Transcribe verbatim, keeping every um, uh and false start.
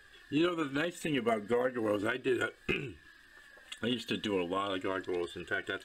You know, the nice thing about gargoyles, I did a, I used to do a lot of gargoyles. In fact, that's